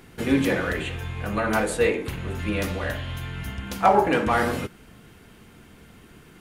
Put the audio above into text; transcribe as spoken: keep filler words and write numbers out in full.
the new generation and learn how to save with VMware. I work in an environment with